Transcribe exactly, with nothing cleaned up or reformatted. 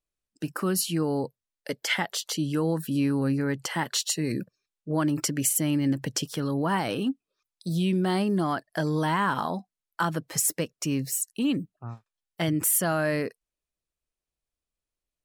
because you're attached to your view or you're attached to wanting to be seen in a particular way, you may not allow other perspectives in. Oh. And so